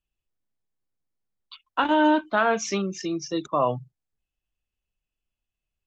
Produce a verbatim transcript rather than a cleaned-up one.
Ah, tá, sim, sim, sei qual.